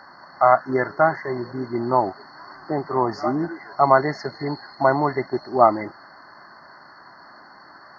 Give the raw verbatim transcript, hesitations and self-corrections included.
a ierta și a iubi din nou. Pentru o zi am ales să fim mai mult decât oameni.